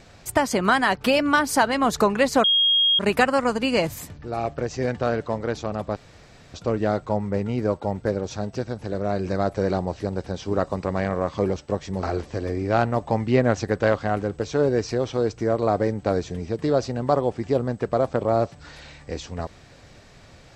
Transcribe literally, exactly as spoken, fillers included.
Esta semana, ¿qué más sabemos? Congreso. Ricardo Rodríguez. La presidenta del Congreso, Ana Pastor, ya ha convenido con Pedro Sánchez en celebrar el debate de la moción de censura contra Mariano Rajoy los próximos. Al celeridad no conviene al secretario general del P S O E, deseoso de estirar la venta de su iniciativa. Sin embargo, oficialmente para Ferraz es una